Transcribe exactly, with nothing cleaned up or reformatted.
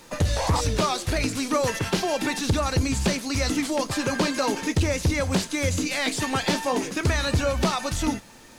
Cigars, paisley robes, four bitches guarded me safely as we walked to the window. The cashier was scared, she asked for my info. The manager arrived with two